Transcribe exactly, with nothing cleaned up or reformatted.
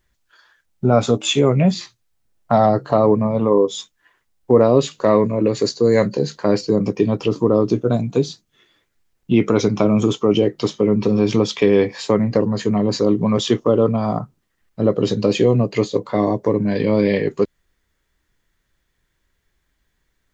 las opciones a cada uno de los jurados, cada uno de los estudiantes. Cada estudiante tiene otros jurados diferentes y presentaron sus proyectos, pero entonces los que son internacionales, algunos sí fueron a, a la presentación, otros tocaba por medio de, pues,